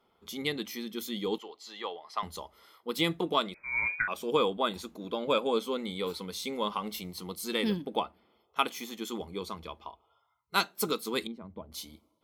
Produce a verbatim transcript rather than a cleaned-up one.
今天的趋势就是由左至右往上走。我今天不管你法说会，我不管你是股东会，或者说你有什么新闻行情什么之类的，嗯、不管它的趋势就是往右上角跑。那这个只会影响短期，